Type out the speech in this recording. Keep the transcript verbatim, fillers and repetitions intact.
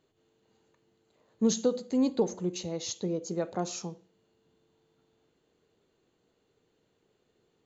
ну что то ты не то включаешь что я тебя прошу